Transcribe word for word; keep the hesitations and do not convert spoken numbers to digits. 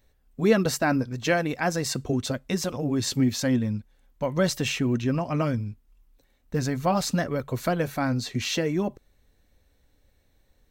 We understand that the journey as a supporter isn't always smooth sailing, but rest assured you're not alone. There's a vast network of fellow fans who share your